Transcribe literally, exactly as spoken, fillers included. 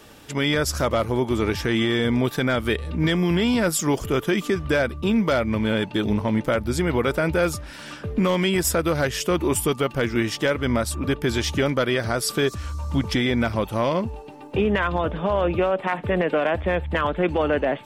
مجموعی از خبرها و گزارش‌های متنوع. نمونه‌ای از رخدادهایی که در این برنامه به اونها می‌پردازیم عبارتند از نامه صد و هشتاد استاد و پژوهشگر به مسعود پزشکیان برای حذف بودجه نهادها. این نهادها یا تحت نظارت نهادهای بالادستی